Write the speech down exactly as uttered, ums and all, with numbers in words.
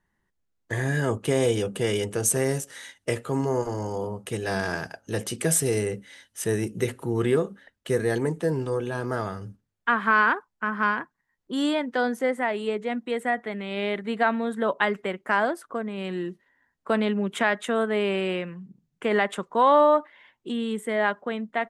Ah, ok, ok. Entonces es como que la, la chica se, se di- descubrió que realmente no la amaban. Ajá, ajá. Y entonces ahí ella empieza a tener, digámoslo, altercados con el, con el muchacho de que la chocó y se da cuenta